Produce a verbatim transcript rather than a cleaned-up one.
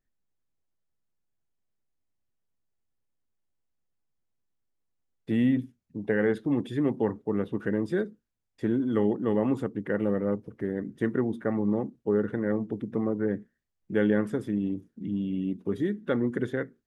Sí, te agradezco muchísimo por, por las sugerencias. Sí, lo, lo vamos a aplicar, la verdad, porque siempre buscamos, ¿no? Poder generar un poquito más de, de alianzas y, y, pues sí, también crecer.